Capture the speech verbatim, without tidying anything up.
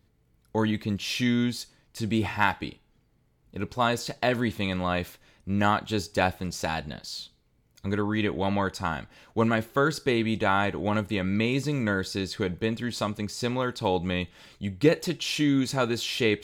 or you can choose to be happy. It applies to everything in life, not just death and sadness. I'm going to read it one more time. When my first baby died, one of the amazing nurses who had been through something similar told me, "You get to choose how this shapes